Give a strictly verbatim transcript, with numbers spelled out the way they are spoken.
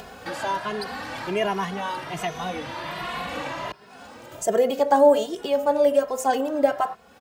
Misalkan ini ranahnya S M A gitu. Seperti diketahui, event Liga Futsal ini mendapat